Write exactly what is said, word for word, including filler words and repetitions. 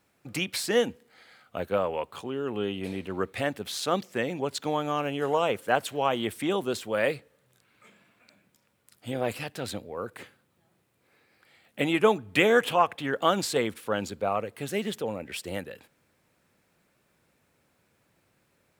deep sin. Like, oh, well, clearly you need to repent of something. What's going on in your life? That's why you feel this way. And you're like, that doesn't work. And you don't dare talk to your unsaved friends about it because they just don't understand it.